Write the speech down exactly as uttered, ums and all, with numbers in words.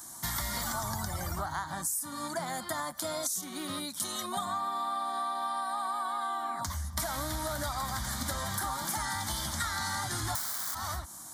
忘れた景色も今日のどこかにあるの